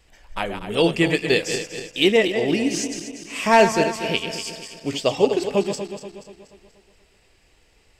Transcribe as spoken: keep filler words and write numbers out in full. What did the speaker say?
I will give it this. It at least has a taste, which the Hocus Pocus...